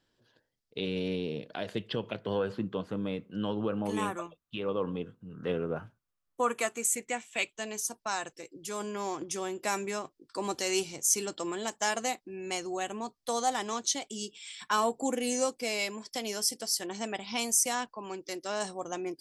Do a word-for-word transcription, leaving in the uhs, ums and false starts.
Eh, a veces choca todo eso, entonces me, no duermo bien cuando Claro, quiero dormir, de verdad. porque a ti sí te afecta en esa parte. Yo no, yo en cambio, como te dije, si lo tomo en la tarde, me duermo toda la noche y ha ocurrido que hemos tenido situaciones de emergencia como intento de desbordamiento